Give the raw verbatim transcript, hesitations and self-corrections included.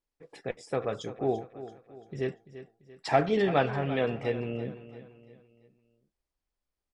가 있어가지고 이제 자기 일만 하면 되는